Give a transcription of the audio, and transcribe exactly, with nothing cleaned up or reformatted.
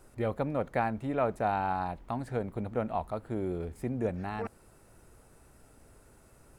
เดี๋ยวกำหนดการที่เราจะต้องเชิญคุณนพดลออกก็คือสิ้นเดือนหน้า